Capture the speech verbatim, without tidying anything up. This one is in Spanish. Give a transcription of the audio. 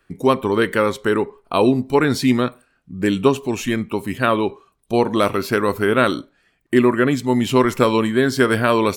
en cuatro décadas, pero aún por encima del dos por ciento fijado por la Reserva Federal. El organismo emisor estadounidense ha dejado las